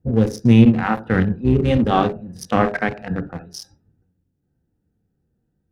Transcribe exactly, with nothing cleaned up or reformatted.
was named after an alien dog in Star Trek Enterprise.